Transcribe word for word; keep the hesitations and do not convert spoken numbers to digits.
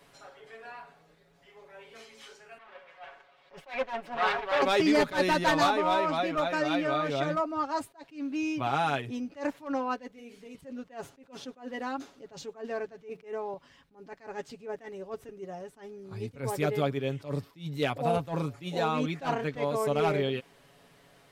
Bai, bi bokadillo, bai, bai, bai, bai, bai, Xolomo Agaztakin bi, interfono batetik deitzen dute azpiko sukaldera, eta sukalde horretatik ero montakarga txiki batean igotzen dira, ez? Ai, preziatuak diren tortilla, patata tortilla, bitarteko zoragarri horiek.